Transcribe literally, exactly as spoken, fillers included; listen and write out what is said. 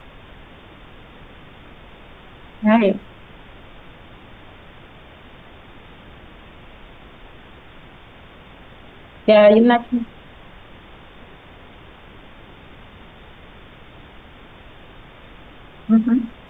أيوه. Que hay una... Ujú.